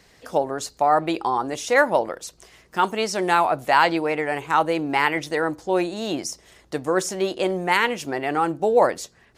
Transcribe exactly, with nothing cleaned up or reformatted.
stakeholders far beyond the shareholders. Companies are now evaluated on how they manage their employees, diversity in management and on boards,